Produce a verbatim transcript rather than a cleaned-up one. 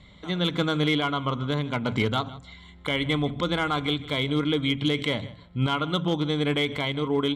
പറഞ്ഞു നിൽക്കുന്ന നിലയിലാണ് മൃതദേഹം കണ്ടെത്തിയത്. കഴിഞ്ഞ മുപ്പതിനാണ് അഖിൽ കൈനൂരിലെ വീട്ടിലേക്ക് നടന്നു പോകുന്നതിനിടെ കൈനൂർ റോഡിൽ